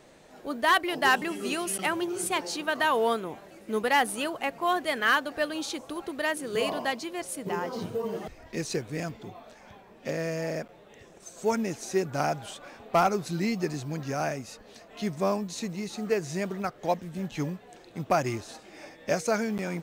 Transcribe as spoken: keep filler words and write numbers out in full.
O W W Views é uma iniciativa da ONU. No Brasil, é coordenado pelo Instituto Brasileiro da Diversidade. Esse evento é fornecer dados para os líderes mundiais que vão decidir isso em dezembro na COP vinte e um, em Paris. Essa reunião